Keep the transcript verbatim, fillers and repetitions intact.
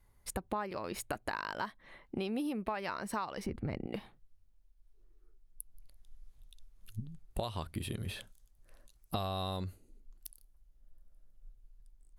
sitä pajoista täällä, niin mihin pajaan sä olisit mennyt? Paha kysymys. Uh,